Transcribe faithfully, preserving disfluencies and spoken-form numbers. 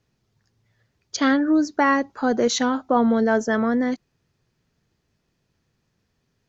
چند روز بعد پادشاه با ملازمانش